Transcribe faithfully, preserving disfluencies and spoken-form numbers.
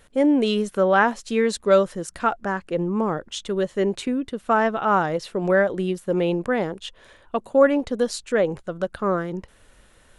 In these, the last year's growth is cut back in March to within two to five eyes from where it leaves the main branch, according to the strength of the kind.